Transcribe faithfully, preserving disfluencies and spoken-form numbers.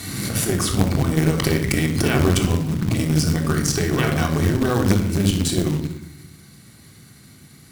Fix one point eight update. The game, the yeah. original game is in a great state right yeah. now, but here we are with the Division two.